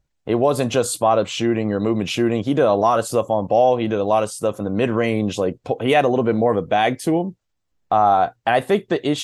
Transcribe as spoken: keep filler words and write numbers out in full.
It wasn't just spot-up shooting or movement shooting. He did a lot of stuff on ball. He did a lot of stuff in the mid-range. Like, he had a little bit more of a bag to him. Uh, and I think the issue